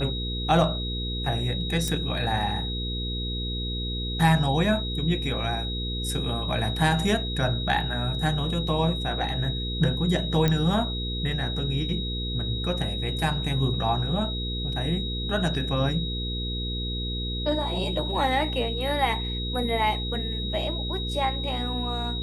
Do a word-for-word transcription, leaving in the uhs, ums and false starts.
à, đâu, thể hiện cái sự gọi là tha lỗi á, giống như kiểu là sự ờ, gọi là tha thiết, cần bạn ờ, tha lỗi cho tôi và bạn ờ, đừng có giận tôi nữa. Nên là tôi nghĩ mình có thể vẽ tranh theo hướng đó nữa, tôi thấy rất là tuyệt vời. Tôi thấy đúng rồi đó, kiểu như là mình là mình vẽ một bức tranh theo ờ,